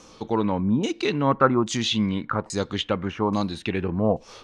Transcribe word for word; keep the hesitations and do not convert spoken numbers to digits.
ところの三重県の辺りを中心に活躍した武将なんですけれども、